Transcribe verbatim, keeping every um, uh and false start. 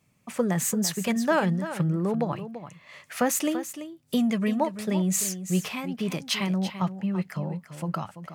powerful lessons we can learn from the little boy. Firstly, in the remote place, we can be that channel of miracle for God.